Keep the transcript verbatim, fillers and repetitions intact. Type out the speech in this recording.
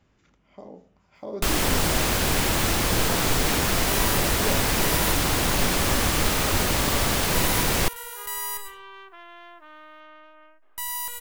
How how do